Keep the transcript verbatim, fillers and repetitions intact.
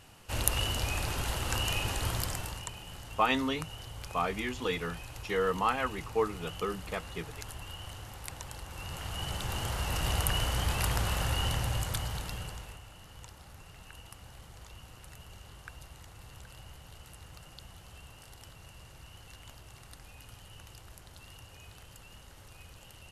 Finally, five years later, Jeremiah recorded a third captivity.